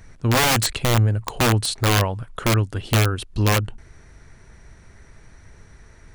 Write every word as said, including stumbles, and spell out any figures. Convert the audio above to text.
The words came in a cold snarl that curdled the hearer's blood.